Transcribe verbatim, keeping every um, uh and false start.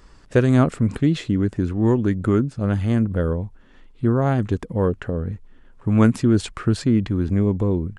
Setting out from Clichy with his worldly goods on a hand-barrow, he arrived at the oratory, from whence he was to proceed to his new abode.